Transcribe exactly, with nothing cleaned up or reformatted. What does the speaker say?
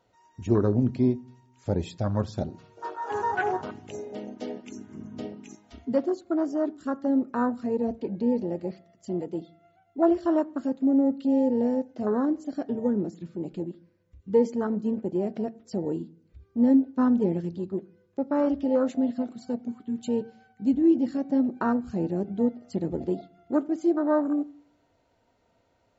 جوړونکي فرشته مرسل. د تاسو په نظر ختم او خیرات ډیر لګښت څنګه دی؟ ولې خلک په ختمونو کې له توان څخه لوړ مصرفونه کوي؟ د اسلام دین په دې اړه څه وایي؟ نن پام دې راغږیږو. په پایل کې یو شمېر خلکو څخه پوښتنه چې د دوی د ختم او خیرات دود څه ډول دی. ورپسې به واورو